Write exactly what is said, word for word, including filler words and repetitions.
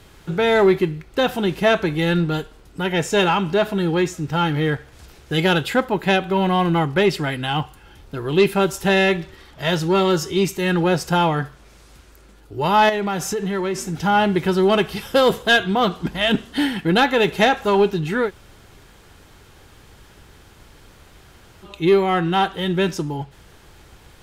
The bear we could definitely cap again, but like I said, I'm definitely wasting time here. They got a triple cap going on in our base right now. The relief hut's tagged, as well as east and west tower. Why am I sitting here wasting time? Because we want to kill that monk, man. We're not going to cap, though, with the druid. You are not invincible.